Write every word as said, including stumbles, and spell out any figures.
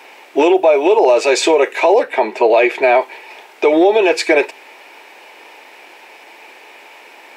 little by little, as I saw the color come to life now, the woman that's going to